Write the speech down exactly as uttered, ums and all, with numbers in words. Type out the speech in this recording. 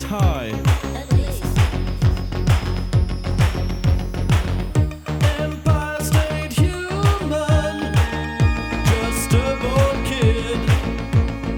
High. Empire State Human, just a boy kid.